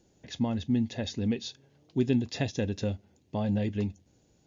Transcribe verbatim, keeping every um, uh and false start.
max minus min test limits within the test editor by enabling